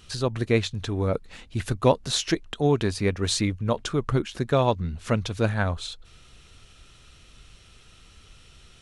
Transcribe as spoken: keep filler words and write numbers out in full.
his obligation to work, he forgot the strict orders he had received not to approach the garden front of the house.